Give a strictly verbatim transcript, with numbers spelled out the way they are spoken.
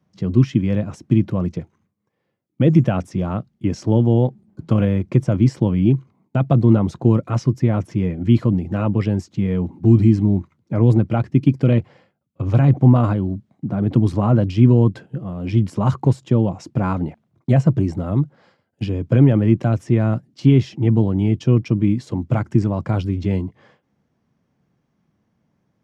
o duši, viere a spiritualite. Meditácia je slovo, ktoré keď sa vysloví, napadnú nám skôr asociácie východných náboženstiev, buddhizmu a rôzne praktiky, ktoré vraj pomáhajú, dajme tomu, zvládať život, žiť s ľahkosťou a správne. Ja sa priznám, že pre mňa meditácia tiež nebolo niečo, čo by som praktizoval každý deň.